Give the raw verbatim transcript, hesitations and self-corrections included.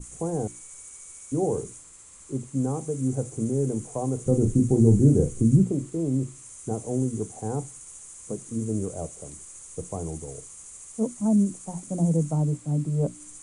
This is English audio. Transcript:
plan, yours. It's not that you have committed and promised other people you'll do this. So you can change not only your path, but even your outcome, the final goal. So I'm fascinated by this idea